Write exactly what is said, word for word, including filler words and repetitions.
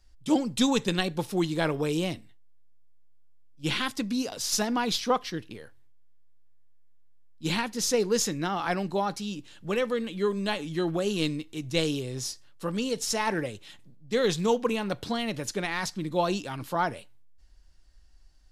Don't do it the night before you got to weigh in. You have to be semi-structured here. You have to say, listen, no, I don't go out to eat. Whatever your night, your weigh-in day is, for me, it's Saturday. There is nobody on the planet that's going to ask me to go out eat on Friday.